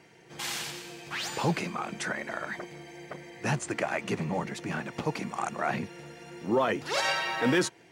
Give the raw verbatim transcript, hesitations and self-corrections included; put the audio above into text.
Pokemon trainer? That's the guy giving orders behind a Pokemon, right? Right. And this